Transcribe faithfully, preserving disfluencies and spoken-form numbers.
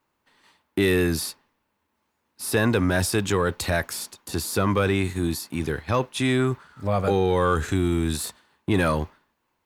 is send a message or a text to somebody who's either helped you Love it. or who's, you know,